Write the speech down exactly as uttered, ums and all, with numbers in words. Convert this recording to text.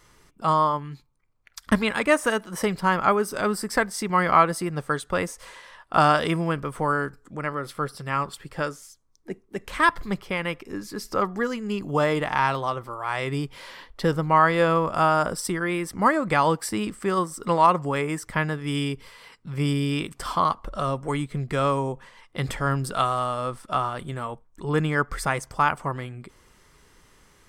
Um, I mean, I guess at the same time, I was I was excited to see Mario Odyssey in the first place, uh, even when before whenever it was first announced, because the the cap mechanic is just a really neat way to add a lot of variety to the Mario uh, series. Mario Galaxy feels in a lot of ways kind of the the top of where you can go in terms of uh, you know, linear precise platforming.